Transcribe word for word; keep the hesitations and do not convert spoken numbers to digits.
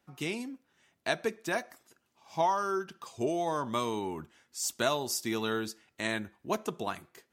game, Epic Deck, Hardcore Mode, Spell Stealers, and What the Blank.